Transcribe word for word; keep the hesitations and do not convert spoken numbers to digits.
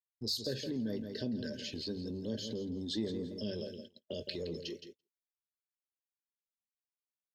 The specially made Kumdash is in the National Museum of Island Archaeology.